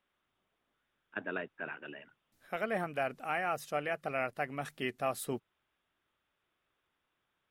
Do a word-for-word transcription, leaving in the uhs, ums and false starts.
عدالت ته راغلی. ښاغلی همدرد، آیا استرالیا ته له راتګ مخکې تاسو